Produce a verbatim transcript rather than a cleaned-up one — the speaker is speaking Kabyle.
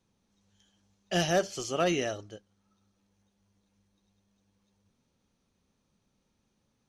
Ahat teẓra-aɣ-d.